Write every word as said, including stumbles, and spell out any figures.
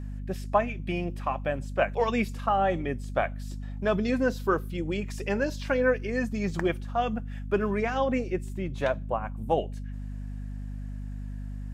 despite being top-end spec, or at least high mid-specs. Now, I've been using this for a few weeks, and this trainer is the Zwift Hub, but in reality, it's the Jet Black Volt.